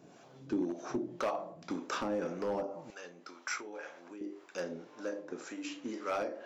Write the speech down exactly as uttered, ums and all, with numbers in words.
to hook up, to tie a knot, and to throw and wait and let the fish eat, right?